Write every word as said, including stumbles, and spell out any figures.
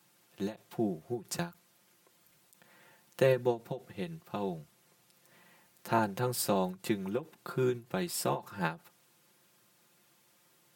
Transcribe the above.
และผู้ฮู้จักแต่บ่พบเห็นพระองค์ท่านทั้งสองจึงลบคืนไปซอกหา